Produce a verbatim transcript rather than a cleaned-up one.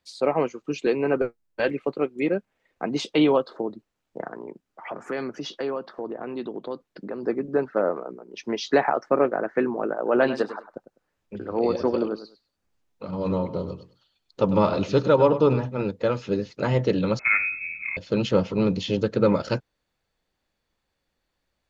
الصراحة ما شفتوش لأن أنا بقالي فترة كبيرة ما عنديش أي وقت فاضي. يعني حرفيا ما فيش أي وقت فاضي، عندي ضغوطات جامدة جدا، فمش مش لاحق أتفرج على فيلم ولا ولا أنزل حتى، اللي هو هي شغل فعلا. بس. هو الموضوع ده. طب ما الفكرة برضو إن إحنا بنتكلم في, في ناحية اللي مثلا فيلم شبه فيلم الدشاش ده كده ما أخدش